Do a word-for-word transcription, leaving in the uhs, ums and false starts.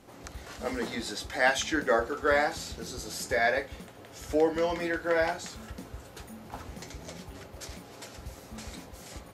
I'm going to use this pasture darker grass. This is a static four millimeter grass.